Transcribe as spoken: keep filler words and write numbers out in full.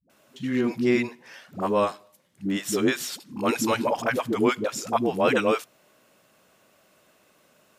Studium gehen, aber wie es so ist, man ist manchmal auch einfach beruhigt, dass das Abo weiterläuft.